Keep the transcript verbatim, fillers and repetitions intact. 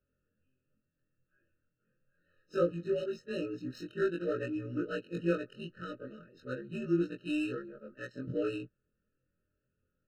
So if you do all these things, you've secured the door, then you, like, if you have a key compromise, whether you lose the key or you have an ex-employee,